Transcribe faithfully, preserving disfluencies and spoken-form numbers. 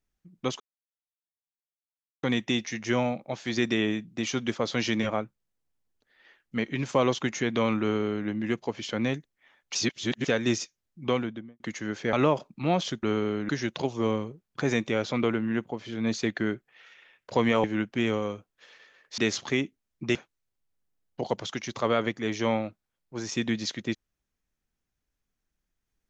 Lorsqu'on était étudiant, on faisait des, des choses de façon générale. Mais une fois, lorsque tu es dans le, le milieu professionnel, tu sais, tu sais aller dans le domaine que tu veux faire. Alors, moi, ce que, que je trouve euh, très intéressant dans le milieu professionnel, c'est que, premièrement, développer euh, cet esprit. Des- Pourquoi? Parce que tu travailles avec les gens, vous essayez de discuter